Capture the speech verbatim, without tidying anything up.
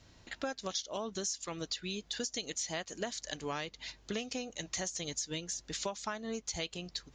Egbert watched all this from the tree, twisting its head left and right, blinking and testing its wings, before finally taking to